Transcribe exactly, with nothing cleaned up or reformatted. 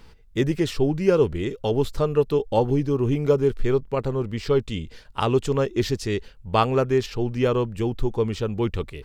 এদিকে সৌদি আরবে অবস্থানরত অবৈধ রোহিঙ্গাদের ফেরত পাঠানোর বিষয়টি আলোচনায় এসেছে বাংলাদেশ সৌদি আরব যৌথ কমিশন বৈঠকে